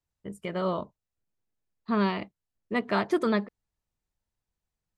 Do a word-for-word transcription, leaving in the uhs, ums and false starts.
ですけど、はい。なんか、ちょっとなんか、